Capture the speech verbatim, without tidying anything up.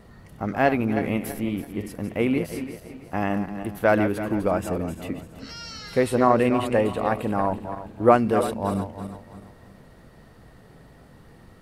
I'm adding a new entity, it's an alias, and its value is cool guy seventy-two. Okay, so now at any stage I can now run this on